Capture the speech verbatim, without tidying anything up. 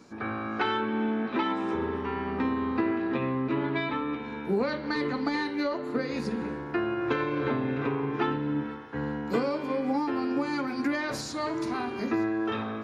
What make a man go crazy? Of a woman wearing dress so tight.